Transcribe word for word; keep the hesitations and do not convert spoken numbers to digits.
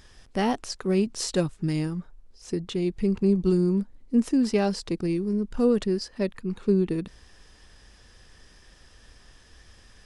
"That's great stuff, ma'am," said J. Pinkney Bloom, enthusiastically when the poetess had concluded.